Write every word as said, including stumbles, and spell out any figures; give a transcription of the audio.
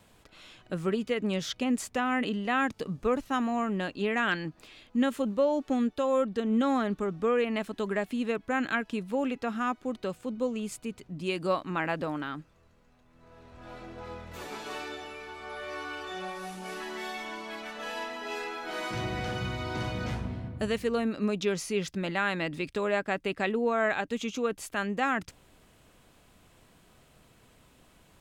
Vritet një shkencëtar i lartë bërthamor në Iran. Në futboll, punëtor dënohen për bërjen e fotografive pranë arkivolit të hapur të futbollistit Diego Maradona. Dhe fillojmë më gjërësisht me lajmet. Victoria ka tejkaluar atë që quhet standard